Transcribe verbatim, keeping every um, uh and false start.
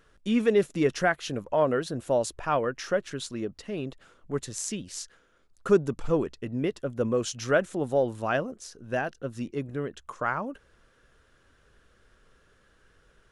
even if the attraction of honors and false power treacherously obtained were to cease, could the poet admit of the most dreadful of all violence, that of the ignorant crowd?